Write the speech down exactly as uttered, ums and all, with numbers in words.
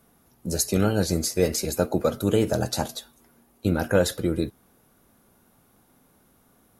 Gestiona les incidències de cobertura i de la xarxa, i marca les prioritzacions.